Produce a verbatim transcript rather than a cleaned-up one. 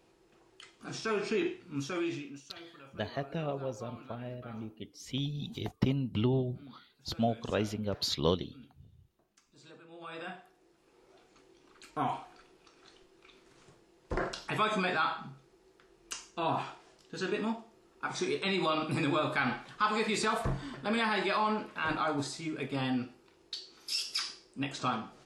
So cheap and so easy and so full of The flavor. I heather love that was on Parmesan fire, and you basil. could see a thin blue Mm, so smoke good. rising up slowly. Mm. Just a little bit more way there. Oh, if I can make that, oh, just a bit more. Absolutely anyone in the world can. Have a go for yourself. Let me know how you get on, and I will see you again next time.